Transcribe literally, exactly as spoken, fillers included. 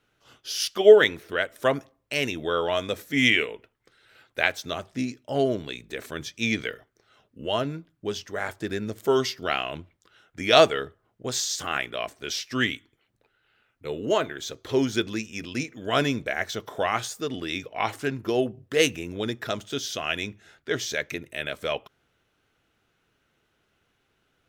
scoring threat from anywhere on the field. That's not the only difference either. One was drafted in the first round, the other was signed off the street. No wonder supposedly elite running backs across the league often go begging when it comes to signing their second N F L